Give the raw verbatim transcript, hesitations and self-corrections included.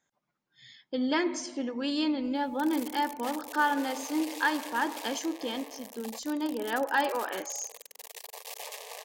Llant tfelwiyin-nniḍen n Apple qqaren-asen iPad, acu kan tteddun s unagraw i O S.